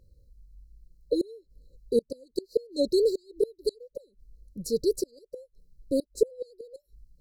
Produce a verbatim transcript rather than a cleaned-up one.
ও, এটাই কি সেই নতুন হাইব্রিড গাড়িটা যেটা চালাতে পেট্রোল লাগে না?